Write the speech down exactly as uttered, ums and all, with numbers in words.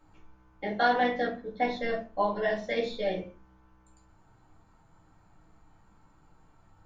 Environmental Protection Organization.